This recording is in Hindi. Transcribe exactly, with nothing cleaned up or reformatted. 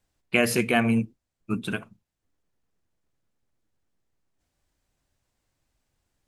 कैसे क्या मीन सोच रहे हो?